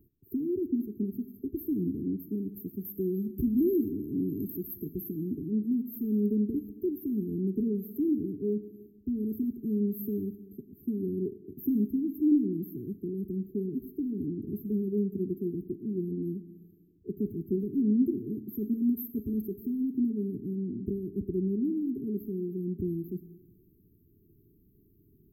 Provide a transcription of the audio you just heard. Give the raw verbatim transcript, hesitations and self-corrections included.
för att man ska kunna forska på syndrom måste man också förstå problemen med att forska på syndrom, liksom den berättelse med grovsyndrom. Och bara för att en sak får samtidigt med en annan sak och att den får efter varandra så behöver inte det betyda att det ena är kopplat till det andra. Så att man måste på något sätt för att kunna vara en bra epidemiolog eller för att vara en bra forskare